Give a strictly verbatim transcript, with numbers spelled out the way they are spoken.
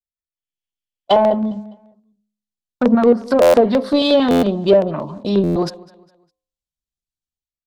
Em, pues me gustó, o sea, yo fui en invierno y me gustó